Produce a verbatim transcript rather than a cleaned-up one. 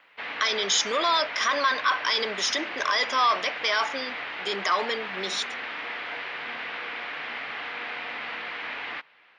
Einen Schnuller kann man ab einem bestimmten Alter wegwerfen, den Daumen nicht.